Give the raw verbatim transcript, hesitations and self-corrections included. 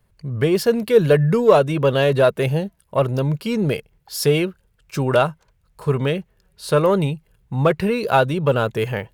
बेसन के लड्डू आदि बनाए जाते हैं और नमकीन में सेव, चूड़ा, खुरमे, सलोनी, मठरी आदि बनाते हैं।